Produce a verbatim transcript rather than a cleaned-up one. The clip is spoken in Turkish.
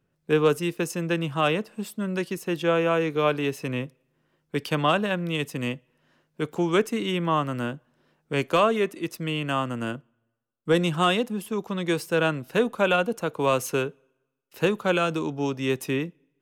ve vazifesinde nihayet hüsnündeki secayayı galiyesini ve kemal emniyetini ve kuvveti imanını ve gayet itminanını ve nihayet vüsukunu gösteren fevkalade takvası, fevkalade ubudiyeti